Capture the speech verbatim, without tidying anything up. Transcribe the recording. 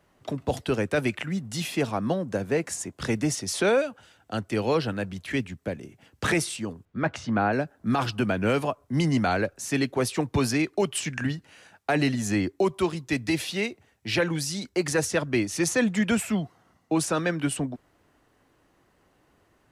comporterait avec lui différemment d'avec ses prédécesseurs, interroge un habitué du palais. Pression maximale, marge de manœuvre minimale. C'est l'équation posée au-dessus de lui à l'Élysée. Autorité défiée, jalousie exacerbée. C'est celle du dessous, au sein même de son gouvernement.